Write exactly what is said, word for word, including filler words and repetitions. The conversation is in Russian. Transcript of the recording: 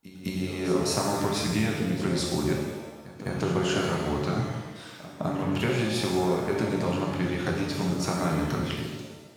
И само по себе это не происходит. Это большая работа. А, но прежде всего это не должно переходить в эмоциональный конфликт.